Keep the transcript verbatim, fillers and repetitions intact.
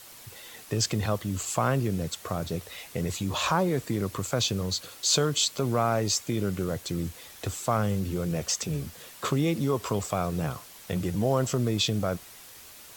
This can help you find your next project, and if you hire theater professionals, search the Rise Theater directory to find your next team. Create your profile now and get more information by